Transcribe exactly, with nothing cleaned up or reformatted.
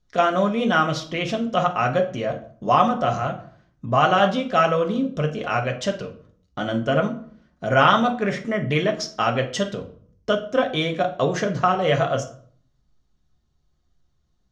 कानोली नाम स्टेशन् तः आगत्य वामतः बालाजी कालोनी प्रति आगच्छतु, अनन्तरं रामकृष्ण डीलक्स् आगच्छतु, तत्र एक औषधालयः अस्ति।